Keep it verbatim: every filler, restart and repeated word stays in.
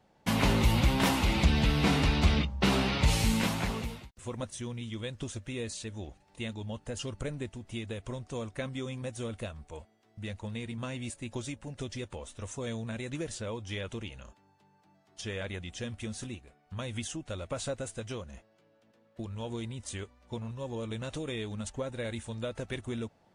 Formazioni Juventus P S V, Thiago Motta sorprende tutti ed è pronto al cambio in mezzo al campo. Bianconeri mai visti così. G apostrofo è un'aria diversa oggi a Torino. C'è aria di Champions League, mai vissuta la passata stagione. Un nuovo inizio, con un nuovo allenatore e una squadra rifondata per quello